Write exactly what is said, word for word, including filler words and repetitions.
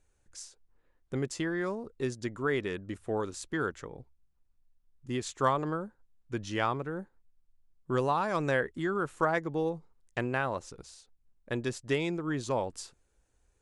The material is degraded before the spiritual. The astronomer, the geometer, rely on their irrefragable analysis and disdain the results